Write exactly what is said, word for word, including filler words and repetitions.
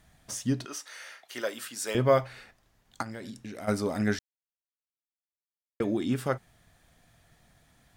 passiert ist. Khelaifi selber engagiert, also engagiert der UEFA